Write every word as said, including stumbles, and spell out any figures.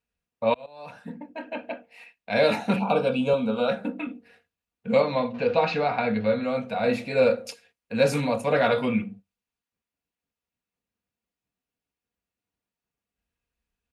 اه. ايوه. الحركه دي جامده بقى. اللي هو ما بتقطعش بقى حاجه، فاهم؟ لو انت عايش كده لازم اتفرج على كله.